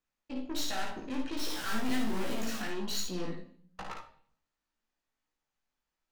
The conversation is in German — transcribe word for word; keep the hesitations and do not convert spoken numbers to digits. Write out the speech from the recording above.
In den Vereinigten Staaten üblich, rang er nur im freien Stil.